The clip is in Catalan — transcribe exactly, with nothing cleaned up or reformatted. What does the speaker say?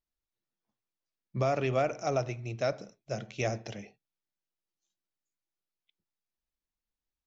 Va arribar a la dignitat d'arquiatre.